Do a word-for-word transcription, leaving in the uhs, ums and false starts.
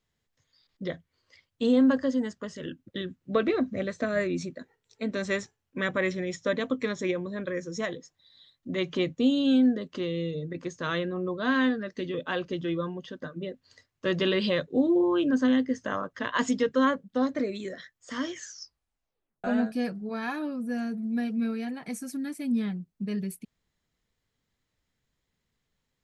Ya. Y en vacaciones, pues él, él volvió, él estaba de visita. Entonces me apareció una historia porque nos seguíamos en redes sociales, de que Tin, de que, de que estaba en un lugar en el que yo, al que yo iba mucho también. Entonces yo le dije, uy, no sabía que estaba acá. Así yo toda, toda atrevida, ¿sabes? Como Ah, que, wow, o sea, me, me voy a la... Eso es una señal del destino.